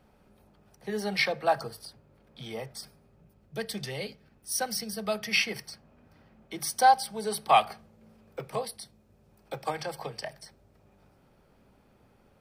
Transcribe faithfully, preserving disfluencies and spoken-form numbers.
He doesn't shop Lacoste. Yet. But today, something's about to shift. It starts with a spark. A post. A point of contact.